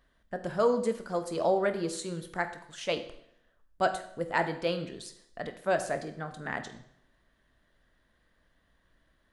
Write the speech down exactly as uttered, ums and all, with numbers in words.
that the whole difficulty already assumes practical shape, but with added dangers that at first I did not imagine.